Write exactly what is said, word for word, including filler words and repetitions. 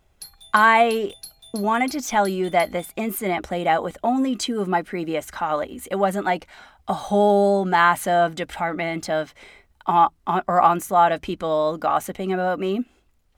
I wanted to tell you that this incident played out with only two of my previous colleagues. It wasn't like a whole massive department of uh, or onslaught of people gossiping about me.